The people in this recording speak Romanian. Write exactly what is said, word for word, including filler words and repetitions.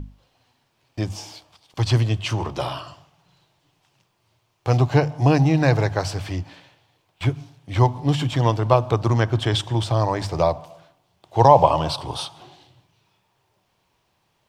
Îți, după ce vine ciurda. Pentru că, mă, nici n-ai vrea ca să fii. Eu, eu nu știu cine l-a întrebat pe drume cât ți-a exclus anul ăsta, dar cu roba am exclus.